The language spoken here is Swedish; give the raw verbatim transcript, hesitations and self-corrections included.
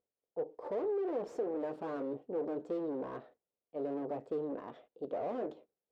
Och kommer då solen fram någon timme eller några timmar idag